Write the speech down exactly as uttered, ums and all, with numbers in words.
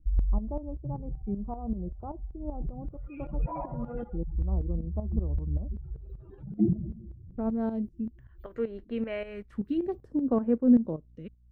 앉아있는 시간이 긴 사람이니까 취미 활동을 조금 더 활동적인 걸로 되겠구나, 이런 인사이트를 얻었네. 그러면 너도 이 김에 조깅 같은 거 해보는 거 어때?